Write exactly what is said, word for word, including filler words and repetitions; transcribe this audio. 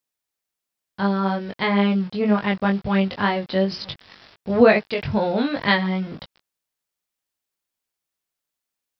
Um, and, you know, at one point I've just worked at home and